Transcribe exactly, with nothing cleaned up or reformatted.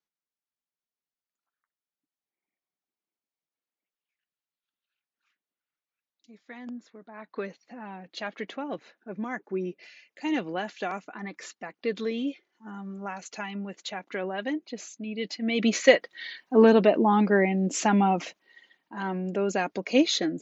Hey friends, we're back with uh, chapter twelve of Mark. We kind of left off unexpectedly um, last time with chapter eleven, just needed to maybe sit a little bit longer in some of um, those applications.